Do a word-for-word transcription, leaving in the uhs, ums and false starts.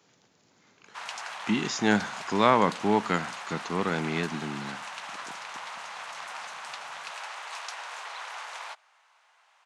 Песня Клава Кока, которая медленная.